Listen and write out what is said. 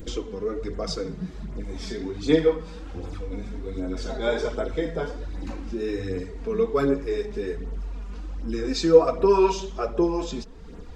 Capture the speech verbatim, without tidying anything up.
Eso por ver qué pasa en, en el cebo y hielo, con la, la sacada de esas tarjetas, eh, por lo cual este, le deseo a todos, a todos